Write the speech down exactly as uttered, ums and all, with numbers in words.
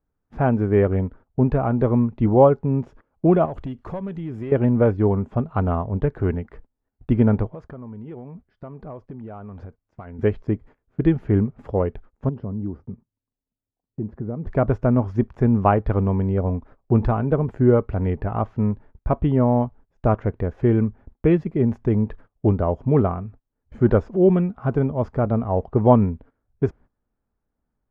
Fernsehserien, unter anderem die Waltons oder auch die Comedy-Serienversion von Anna und der König. Die genannte Oscar-Nominierung stammt aus dem Jahr neunzehnhundertzweiundsechzig für den Film Freud von John Huston. Insgesamt gab es dann noch siebzehn weitere Nominierungen, unter anderem für Planet der Affen, Papillon, Star Trek der Film, Basic Instinct und auch Mulan. Für Das Omen hatte den Oscar dann auch gewonnen.